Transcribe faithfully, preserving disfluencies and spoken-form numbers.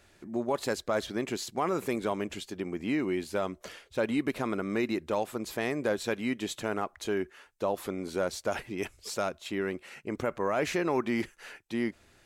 We'll watch that space with interest. One of the things I'm interested in with you is, um, so do you become an immediate Dolphins fan? So do you just turn up to Dolphins uh, stadium, start cheering in preparation, or do you do you